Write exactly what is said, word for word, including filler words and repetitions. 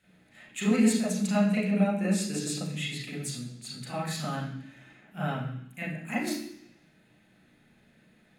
Julie has spent some time thinking about this. This is something she's given some, some talks on. Um, and I just,